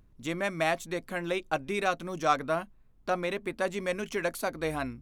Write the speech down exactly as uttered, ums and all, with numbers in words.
ਜੇ ਮੈਂ ਮੈਚ ਦੇਖਣ ਲਈ ਅੱਧੀ ਰਾਤ ਨੂੰ ਜਾਗਦਾ ਤਾਂ ਮੇਰੇ ਪਿਤਾ ਜੀ ਮੈਨੂੰ ਝਿੜਕ ਸਕਦੇ ਹਨ।